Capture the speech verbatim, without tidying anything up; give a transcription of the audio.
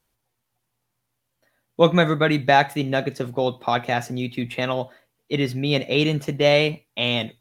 Welcome, everybody, back to the Nuggets of Gold podcast and YouTube channel. It is me and Aiden today, and